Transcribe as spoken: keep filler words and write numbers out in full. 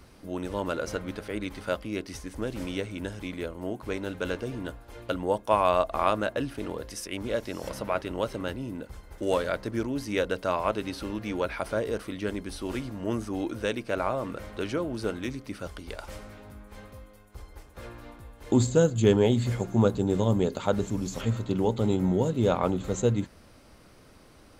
نظام الأسد بتفعيل اتفاقية استثمار مياه نهر اليرموك بين البلدين الموقعة عام ألف وتسعمائة وسبعة وثمانين، ويعتبر زيادة عدد السدود والحفائر في الجانب السوري منذ ذلك العام تجاوزا للاتفاقية. أستاذ جامعي في حكومة النظام يتحدث لصحيفة الوطن الموالية عن الفساد